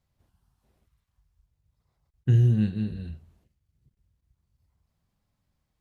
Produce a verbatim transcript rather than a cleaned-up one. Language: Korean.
음, 음, 음.